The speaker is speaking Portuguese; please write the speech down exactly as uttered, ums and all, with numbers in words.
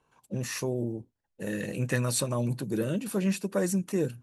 um show é, internacional muito grande, foi gente do país inteiro.